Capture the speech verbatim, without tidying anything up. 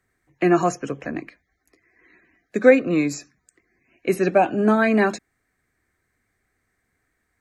in a hospital clinic. The great news is that about nine out of